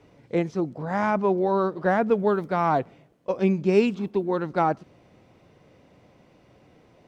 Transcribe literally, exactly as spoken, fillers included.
And so grab a word, grab the Word of God, engage with the Word of God.